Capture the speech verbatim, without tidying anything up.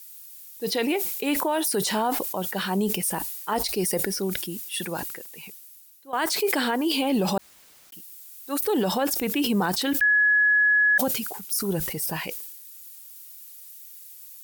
तो चलिए एक और सुझाव और कहानी के साथ आज के इस एपिसोड की शुरुआत करते हैं। तो आज की कहानी है लाहौल की। दोस्तों, लाहौल स्पीति हिमाचल बहुत ही खूबसूरत हिस्सा है।